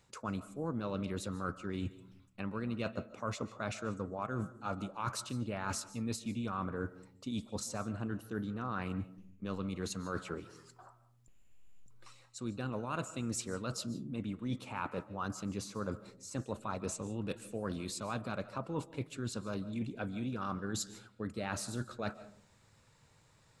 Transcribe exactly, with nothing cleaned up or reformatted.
twenty-four millimeters of mercury, and we're going to get the partial pressure of the water, of the oxygen gas in this eudiometer to equal seven hundred thirty-nine millimeters of mercury. So we've done a lot of things here. Let's maybe recap it once and just sort of simplify this a little bit for you. So I've got a couple of pictures of, a, of eudiometers where gases are collected